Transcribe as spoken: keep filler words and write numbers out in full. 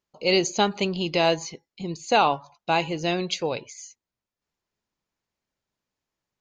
It is something he does himself by his own choice.